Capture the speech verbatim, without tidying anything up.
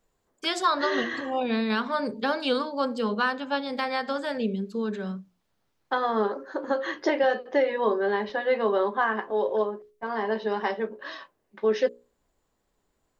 街上都没什么人，然后然后你路过酒吧，就发现大家都在里面坐着。嗯，这个对于我们来说，这个文化，我我刚来的时候还是不是。